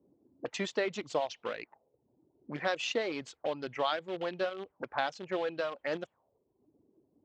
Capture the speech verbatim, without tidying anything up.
a two-stage exhaust brake. We have shades on the driver window, the passenger window, and the